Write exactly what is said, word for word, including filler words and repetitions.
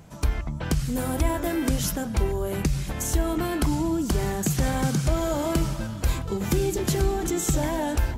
Но рядом лишь с тобой все могу я с тобой. Увидим чудеса,